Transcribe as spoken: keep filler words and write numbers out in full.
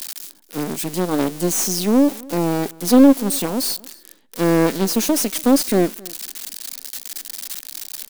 euh, je veux dire, dans la décision, euh, ils en ont conscience. Euh, la seule chose, c'est que je pense que